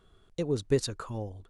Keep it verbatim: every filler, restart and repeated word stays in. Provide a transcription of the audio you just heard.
It was bitter cold.